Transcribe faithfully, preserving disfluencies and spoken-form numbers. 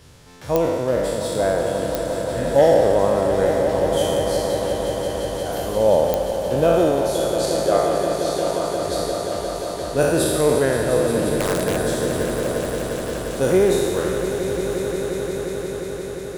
color correction strategies, and all belong to the functions. After all, the number one service conducted is done. Let this program help you to the next. So here's the break.